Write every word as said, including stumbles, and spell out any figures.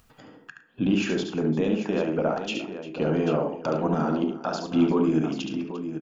liscio e splendente ai bracci, che aveva ottagonali a spigoli rigidi.